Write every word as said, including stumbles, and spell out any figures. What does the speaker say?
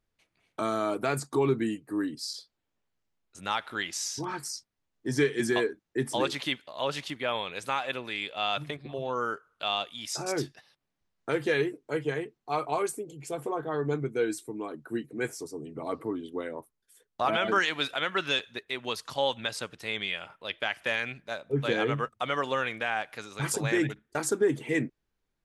Uh, that's gotta be Greece. It's not Greece. What? Is it? Is I'll, it I'll let Italy? you keep I'll let you keep going. It's not Italy. Uh, think more uh Oh, east. okay, okay. I, I was thinking because I feel like I remember those from like Greek myths or something, but I'm probably just way off. I Uh, remember it was I remember the, the it was called Mesopotamia like back then. That like I okay, remember I remember learning that because it's like it's that's a a land. big. That's a big hint.